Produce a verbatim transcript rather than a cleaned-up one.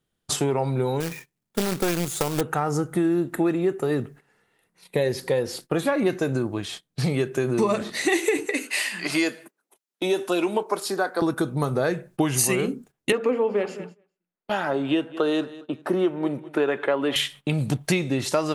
Euro milhões, tu não tens noção da casa que, que eu iria ter. Esquece, esquece. Para já ia ter duas. Ia ter duas. ia, ia ter uma parecida àquela que eu te mandei, depois sim, ver. Eu depois vou ver, sim. Pá, ia ter, e queria muito ter aquelas embutidas, estás a